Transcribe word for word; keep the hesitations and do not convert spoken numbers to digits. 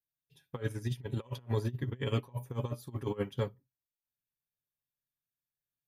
weil sie sich mit lauter Musik über ihre Kopfhörer zudröhnte.